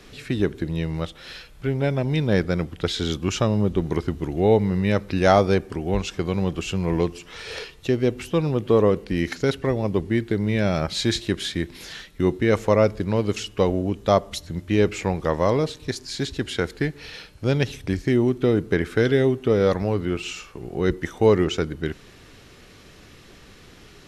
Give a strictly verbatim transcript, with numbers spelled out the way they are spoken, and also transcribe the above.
Έχει φύγει από τη μνήμη μας. Πριν ένα μήνα ήταν που τα συζητούσαμε με τον Πρωθυπουργό, με μια πλειάδα υπουργών σχεδόν με το σύνολό τους, και διαπιστώνουμε τώρα ότι χθες πραγματοποιείται μια σύσκεψη η οποία αφορά την όδευση του αγωγού ΤΑΠ στην ΠΕ Καβάλας, και στη σύσκεψη αυτή δεν έχει κληθεί ούτε η περιφέρεια ούτε ο αρμόδιος, ο επιχώριος αντιπεριφέρειας.